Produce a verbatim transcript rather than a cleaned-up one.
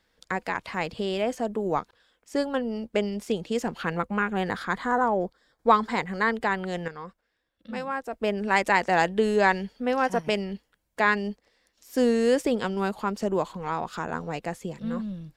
อากาศถ่ายเทได้สะดวกซึ่งมันเป็นสิ่งที่สำคัญมากๆเลยนะคะถ้าเราวางแผนทางด้านการเงินนะเนาะไม่ว่าจะเป็นรายจ่ายแต่ละเดือนไม่ว่าจะเป็นการซื้อสิ่งอำนวยความสะดวกของเราอะค่ะหลังวัยเกษียณเนาะ